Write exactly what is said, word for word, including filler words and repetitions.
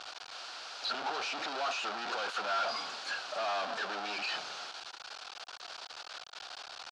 And of course, you can watch the replay for that um, every week.